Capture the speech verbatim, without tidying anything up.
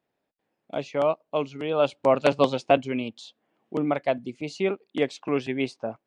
Això els obrí les portes dels Estats Units, un mercat difícil i exclusivista.